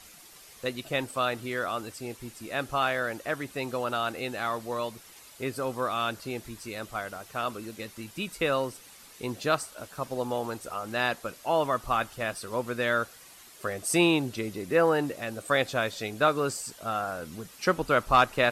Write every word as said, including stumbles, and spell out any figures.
that you can find here on the T M P T Empire, and everything going on in our world is over on T M P T empire dot com, but you'll get the details in just a couple of moments on that. But all of our podcasts are over there. Francine, J J Dillon, and the franchise Shane Douglas uh, with Triple Threat Podcast.